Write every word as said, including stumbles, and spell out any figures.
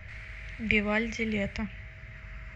вивальди лето